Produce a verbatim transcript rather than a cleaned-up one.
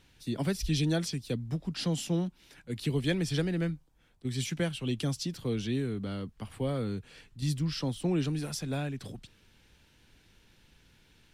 Qui, en fait, ce qui est génial, c'est qu'il y a beaucoup de chansons euh, qui reviennent, mais c'est jamais les mêmes. Donc c'est super. Sur les quinze titres, j'ai euh, bah, parfois euh, dix douze chansons où les gens me disent « Ah, celle-là, elle est trop bien. »